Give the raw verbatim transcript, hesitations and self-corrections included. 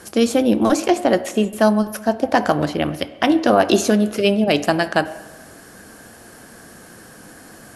と一緒にもしかしたら釣り竿も使ってたかもしれません。兄とは一緒に釣りには行かなかった